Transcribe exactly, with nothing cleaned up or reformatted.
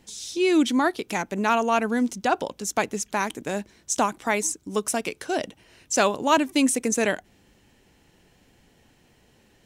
huge market cap and not a lot of room to double, despite this fact that the stock price looks like it could. So a lot of things to consider.